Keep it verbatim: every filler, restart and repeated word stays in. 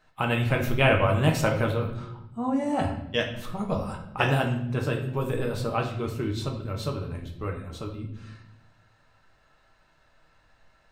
and then you kind of forget about it. And the next time it comes up, oh yeah, yeah, I forgot about that. Yeah. And then there's like, well, the, so as you go through, some, you know, some of the names brilliant. So you,